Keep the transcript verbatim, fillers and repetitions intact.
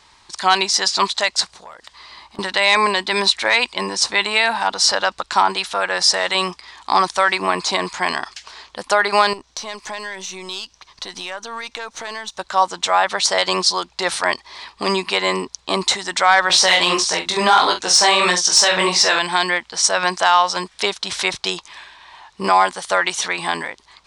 with Conde Systems Tech Support. And today I'm going to demonstrate in this video how to set up a Conde photo setting on a thirty-one ten printer. The thirty-one ten printer is unique to the other Ricoh printers because the driver settings look different. When you get in into the driver settings, they do not look the same as the seventy-seven hundred, the seven thousand, fifty fifty, nor the thirty-three hundred.